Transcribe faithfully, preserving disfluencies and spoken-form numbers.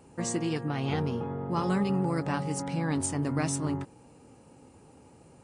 University of Miami, while learning more about his parents and the wrestling